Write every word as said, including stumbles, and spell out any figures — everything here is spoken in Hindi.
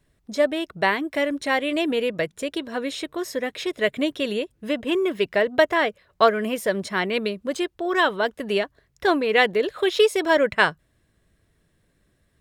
जब एक बैंक कर्मचारी ने मेरे बच्चे के भविष्य को सुरक्षित रखने के लिए विभिन्न विकल्प बताए और उन्हें समझाने में मुझे पूरा वक्त दिया तो मेरा दिल खुशी से भर उठा।